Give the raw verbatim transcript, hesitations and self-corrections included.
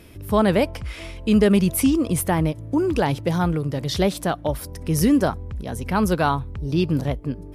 Vorneweg, in der Medizin ist eine Ungleichbehandlung der Geschlechter oft gesünder. Ja, sie kann sogar Leben retten.